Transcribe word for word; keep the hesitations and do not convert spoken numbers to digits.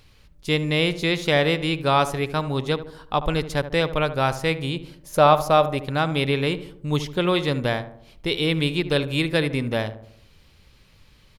चेन्नई च शैह्‌रे दी गास रेखा मूजब अपने छत्तै उप्परा गासै गी साफ-साफ दिक्खना मेरे लेई मुश्कल होई जंदा ऐ ते एह् मिगी दलगीर करी दिंदा ऐ।